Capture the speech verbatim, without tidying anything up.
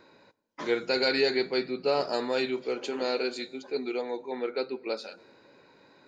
Gertakariak epaituta, hamahiru pertsona erre zituzten Durangoko merkatu plazan.